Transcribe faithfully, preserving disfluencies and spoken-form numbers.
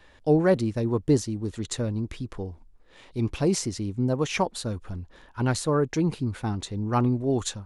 Already they were busy with returning people. In places even there were shops open, and I saw a drinking fountain running water.